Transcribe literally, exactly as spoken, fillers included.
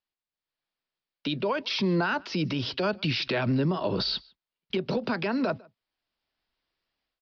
Die deutschen Nazi-Dichter, die sterben nimmer aus. Ihr Propaganda